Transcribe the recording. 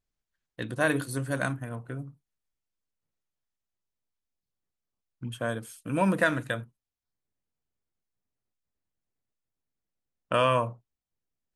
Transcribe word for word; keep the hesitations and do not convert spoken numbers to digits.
البتاع اللي بيخزنوا فيها القمح او كده. مش عارف، المهم كمل كمل. اه